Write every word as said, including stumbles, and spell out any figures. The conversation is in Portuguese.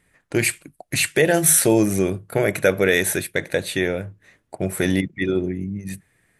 Tô es- esperançoso. Como é que tá por aí essa expectativa com o Felipe e o Luiz?